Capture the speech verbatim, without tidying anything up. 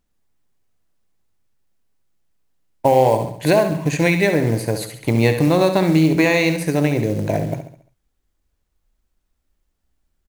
Oo, güzel. Hoşuma gidiyor benim mesela Squid Game. Yakında zaten bir, bir ay yeni sezona geliyordu galiba.